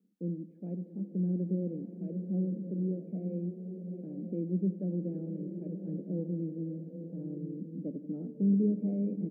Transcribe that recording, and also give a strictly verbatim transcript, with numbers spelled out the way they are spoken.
when you try to talk them out of it and try to tell them it's going to be okay, um, they will just double down and try to find all the reasons um, that it's not going to be okay. And